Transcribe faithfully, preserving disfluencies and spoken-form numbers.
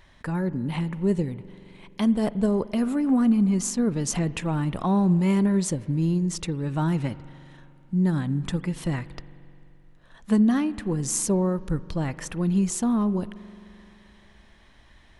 garden had withered, and that though everyone in his service had tried all manners of means to revive it, none took effect. The knight was sore perplexed when he saw what